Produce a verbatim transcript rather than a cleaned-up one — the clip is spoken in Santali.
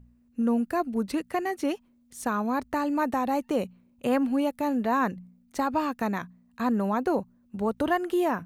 ᱱᱚᱝᱠᱟ ᱵᱩᱡᱷᱟᱹᱜ ᱠᱟᱱᱟ ᱡᱮ ᱥᱟᱶᱟᱨ ᱛᱟᱞᱢᱟ ᱫᱟᱨᱟᱭᱛᱮ ᱮᱢ ᱦᱩᱭ ᱟᱠᱟᱱ ᱨᱟᱱ ᱪᱟᱵᱟ ᱟᱠᱟᱱᱟ ᱟᱨ ᱱᱚᱶᱟ ᱫᱚ ᱵᱚᱛᱚᱨᱟᱱ ᱜᱮᱭᱟ ᱾